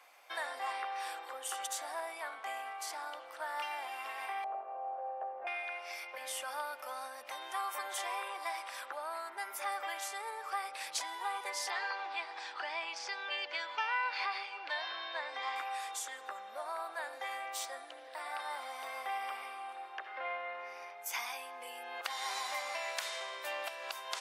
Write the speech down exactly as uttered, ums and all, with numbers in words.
或许这样比较快。你说过等到风吹来，我们才会释怀，迟来的想念会像一片花海，慢慢来，时光落满了尘埃，才明白。